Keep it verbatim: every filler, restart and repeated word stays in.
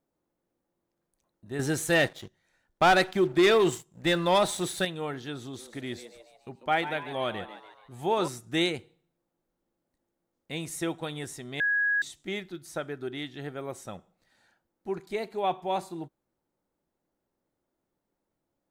dezessete. Para que o Deus de nosso Senhor Jesus Cristo, o Pai da glória, vos dê em seu conhecimento espírito de sabedoria e de revelação. Por que que o apóstolo